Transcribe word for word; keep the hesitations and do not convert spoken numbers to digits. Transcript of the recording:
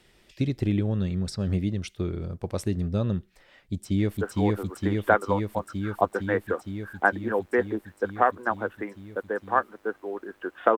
четыре триллиона, и мы с вами видим, что по последним данным и ти эф, и ти эф, и ти эф, и ти эф, и ти эф, и ти эф, и ти эф, и ти эф, и ти эф, и ти эф, и ти эф,